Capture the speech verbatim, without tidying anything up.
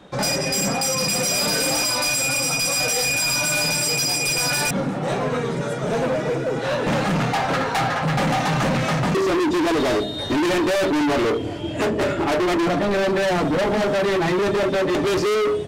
సమీక్షించగలగాలి. ఎందుకంటే మెంబర్లు అటువంటి రకంగా ఏంటంటే గోపాలతో నైవేద్యంతో చెప్పేసి